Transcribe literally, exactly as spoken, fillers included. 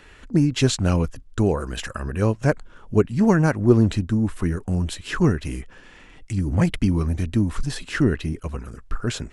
me just now at the door, Mister Armadale, that what you are not willing to do for your own security, you might be willing to do for the security of another person.